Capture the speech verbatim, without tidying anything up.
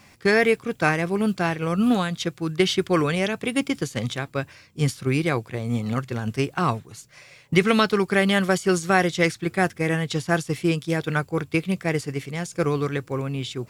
că recrutarea voluntarilor nu a început, deși Polonia era pregătită să înceapă instruirea ucrainenilor de la întâi august. Diplomatul ucrainean Vasil Zvarici a explicat că era necesar să fie încheiat un acord tehnic care să definească rolurile Poloniei și Ucrainei